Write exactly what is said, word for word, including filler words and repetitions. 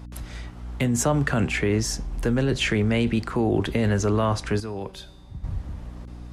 In some countries, the military may be called in as a last resort.